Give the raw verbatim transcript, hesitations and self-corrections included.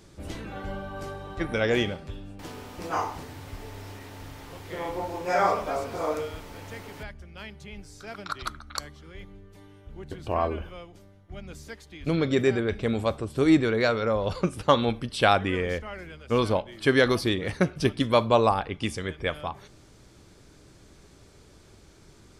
Questa era carina. No. È un po' volgarotta, però. Non mi chiedete perché abbiamo fatto sto video, raga, però stavamo picciati e non lo so, c'è via così. C'è chi va a ballare e chi si mette a fare.